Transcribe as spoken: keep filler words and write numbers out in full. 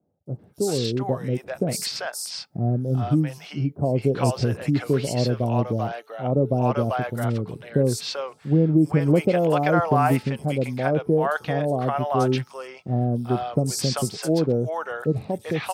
a story, a story that makes that sense. Makes sense. Um, and, um, and he, he calls he it calls a cohesive, a cohesive autobiogra- autobiographical, autobiographical narrative. narrative. So, so when we can, when look, we can look at our life and we can kind of mark it chronologically um, with, um, some, with sense some sense of order, order it helps, it helps